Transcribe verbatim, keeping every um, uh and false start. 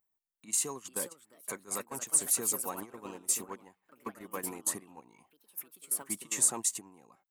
и сел ждать, когда закончатся все запланированные на сегодня погребальные церемонии. К пяти часам стемнело.